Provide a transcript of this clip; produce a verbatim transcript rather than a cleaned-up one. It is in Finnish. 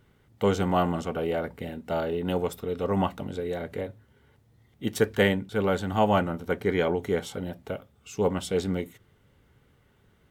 toisen maailmansodan jälkeen tai Neuvostoliiton romahtamisen jälkeen. Itse tein sellaisen havainnon tätä kirjaa lukiessani, että Suomessa esimerkiksi